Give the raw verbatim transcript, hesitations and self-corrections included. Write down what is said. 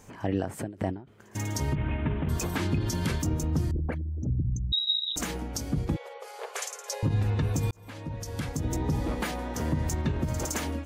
හරි ලස්සන තැනක්.